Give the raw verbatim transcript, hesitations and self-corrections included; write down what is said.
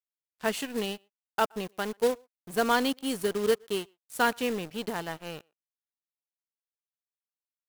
حشر نے اپنے فن کو زمانے کی ضرورت کے سانچے میں بھی ڈھالا ہے۔